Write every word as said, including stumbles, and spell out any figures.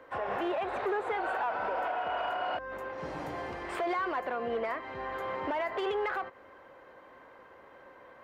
Sa V-Exclusives Update. Salamat, Romina. Manatiling nakap...